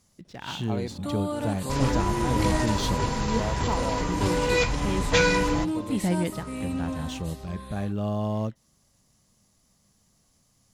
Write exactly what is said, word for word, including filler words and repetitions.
是就在复杂的这首第三乐章跟大家说拜拜咯。